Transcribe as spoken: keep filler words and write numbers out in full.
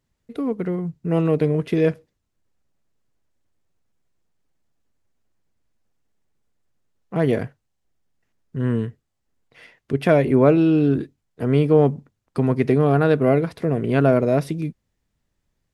todo, pero no, no tengo mucha idea. Ah, ya. Mm. Pucha, igual a mí como, como que tengo ganas de probar gastronomía, la verdad, así que